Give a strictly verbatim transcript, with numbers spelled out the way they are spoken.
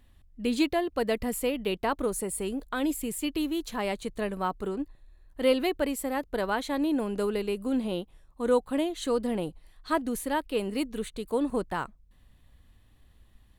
Digital पदठसे data processing आणि CCTV छायाचित्रण वापरून रेल्वे परिसरात प्रवाशांनी नोंदवलेले गुन्हे रोखणे शोधणे हा दुसरा केंद्रित दृष्टीकोन होता.